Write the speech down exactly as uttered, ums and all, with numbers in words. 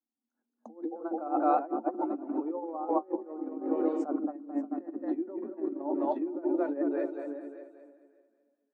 氷の中、模様は昨年にせんじゅうろくねんのじゅうがつで